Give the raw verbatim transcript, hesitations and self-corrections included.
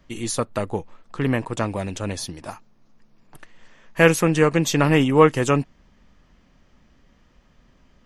있었다고 클리멘코 장관은 전했습니다. 헤르손 지역은 지난해 이월 개전